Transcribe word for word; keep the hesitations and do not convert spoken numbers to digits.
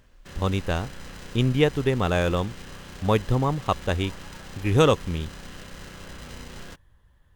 Bhanita, India today Malayalam, Madhyamam সাপ্তাহিক, গৃহলক্ষ্মী।